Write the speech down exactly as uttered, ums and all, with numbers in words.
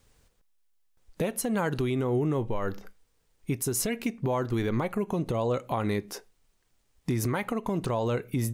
That's an Arduino Uno board. It's a circuit board with a microcontroller on it. This microcontroller is